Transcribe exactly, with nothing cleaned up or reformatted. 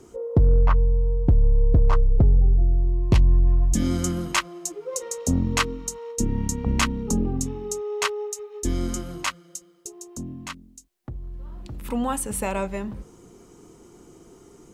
Frumoasă seară avem!